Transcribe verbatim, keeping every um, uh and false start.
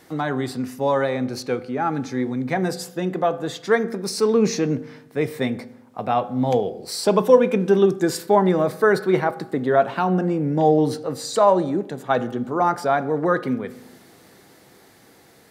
My recent foray into stoichiometry, when chemists think about the strength of a solution, they think about moles. So before we can dilute this formula, first we have to figure out how many moles of solute of hydrogen peroxide we're working with.